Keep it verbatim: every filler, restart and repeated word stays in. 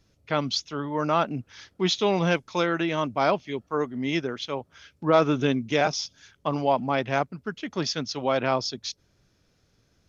comes through or not. And we still don't have clarity on biofuel program either. So rather than guess on what might happen, particularly since the White House ex